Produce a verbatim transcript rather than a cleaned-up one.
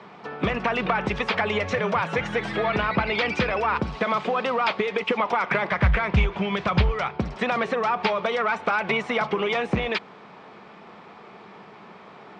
Mentally bad, physically a cheddar wa six six four na ba ne yentere wa. Them afford the rap e betwe makwa crank aka crank e ku metabora. Tina me say rap or be rasta D C apono yensin.